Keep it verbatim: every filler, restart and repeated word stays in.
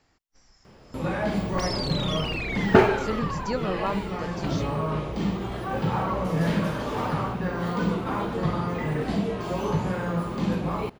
Салют, сделай лампу потише.